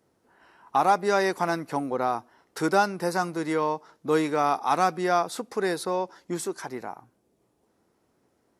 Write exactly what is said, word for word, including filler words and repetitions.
아라비아에 관한 경고라. 드단 대장들이여 너희가 아라비아 수풀에서 유숙하리라.